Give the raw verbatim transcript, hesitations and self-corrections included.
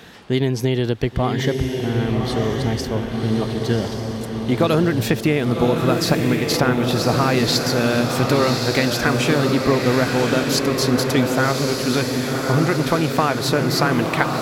Leanings needed a big partnership, um, so it was nice for Lucky to do that. You got one hundred fifty-eight on the board for that second wicket stand, which is the highest uh, for Durham against Hampshire. I think you broke the record that stood since two thousand, which was a one hundred twenty-five. A certain Simon Cap